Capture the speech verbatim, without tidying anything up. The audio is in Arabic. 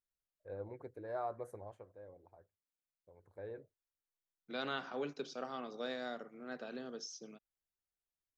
آه، ممكن تلاقيه قعد مثلا عشر دقايق ولا حاجة. أنت متخيل؟ لا انا حاولت بصراحه وانا صغير ان انا اتعلمها بس